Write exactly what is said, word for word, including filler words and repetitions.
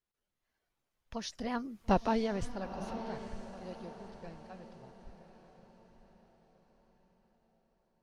Postrean papaia bezalako frutak edo jogurt gaingabetu bat.